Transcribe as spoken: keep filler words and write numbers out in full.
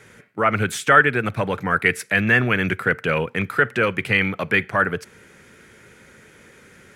Robinhood started in the public markets and then went into crypto, and crypto became a big part of its